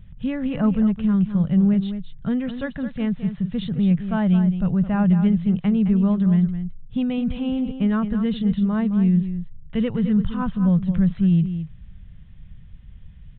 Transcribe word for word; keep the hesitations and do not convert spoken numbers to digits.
Here he opened a council in which, under circumstances sufficiently exciting but without evincing any bewilderment, he maintained, in opposition to my views, that it was impossible to proceed.